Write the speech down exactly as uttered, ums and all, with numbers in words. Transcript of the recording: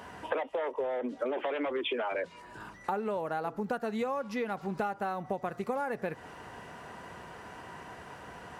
tra poco lo faremo avvicinare. Allora, la puntata di oggi è una puntata un po' particolare per